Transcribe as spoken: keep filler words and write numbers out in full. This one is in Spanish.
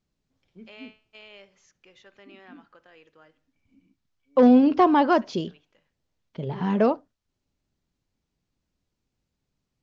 Es que yo tenía una mascota virtual. Un No sé si Tamagotchi. tuviste. Claro.